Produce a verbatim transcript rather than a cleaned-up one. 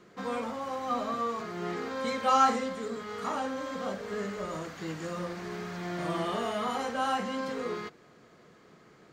राही